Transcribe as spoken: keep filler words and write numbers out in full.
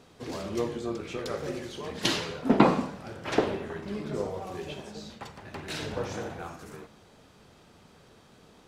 Yoke is under check. I think it's one.